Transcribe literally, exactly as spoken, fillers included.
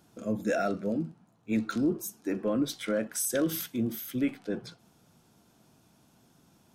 of the album includes the bonus track "Self-Inflicted".